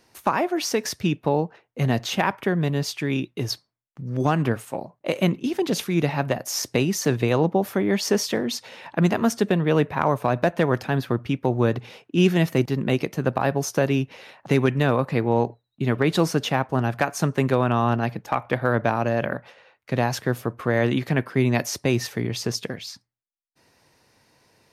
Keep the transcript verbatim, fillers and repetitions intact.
five or six people in a chapter ministry is wonderful. And even just for you to have that space available for your sisters, I mean, that must have been really powerful. I bet there were times where people would, even if they didn't make it to the Bible study, they would know, okay, well, you know, Rachel's the chaplain. I've got something going on. I could talk to her about it or could ask her for prayer. That you're kind of creating that space for your sisters.